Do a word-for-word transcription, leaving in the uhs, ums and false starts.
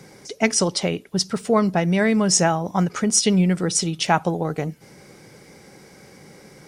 Exultate was performed by Mary Moselle on the Princeton University chapel organ.